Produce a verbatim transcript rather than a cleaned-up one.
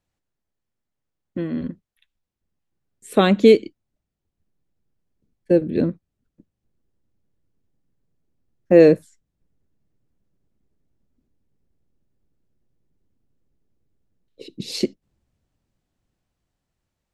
Hmm. Sanki tabii canım. Evet. Ş-